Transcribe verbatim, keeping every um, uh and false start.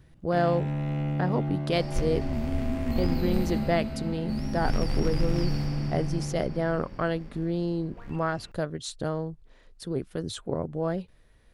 Well, I hope he gets it and brings it back to me, thought Uncle Wiggily, as he sat down on a green moss-covered stone to wait for the squirrel boy.